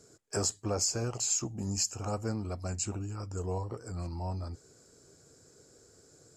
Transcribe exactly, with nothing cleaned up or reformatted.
Els placers subministraven la majoria de l'or en el món antic.